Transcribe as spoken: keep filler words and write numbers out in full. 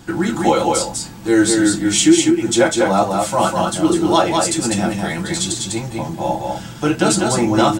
It recoils. There's, There's you're shooting a projectile out the front. Now, it's really light. It's two and a half grams. It's just a ping pong ball. But it doesn't weigh nothing.